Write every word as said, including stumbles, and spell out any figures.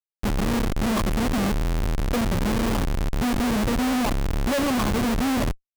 เป็น